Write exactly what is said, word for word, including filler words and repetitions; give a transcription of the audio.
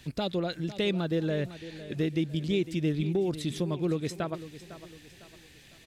affrontato la, il tema del, de, dei biglietti, dei rimborsi, insomma quello che stava